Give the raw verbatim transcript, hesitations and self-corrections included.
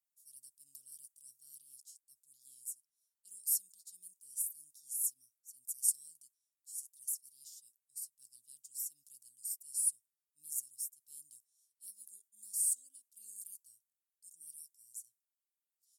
fare da pendolare tra varie città pugliesi. Ero semplicemente stanchissima, senza soldi, ci si trasferisce o si paga il viaggio sempre dallo stesso misero stipendio e avevo una sola priorità, tornare a casa.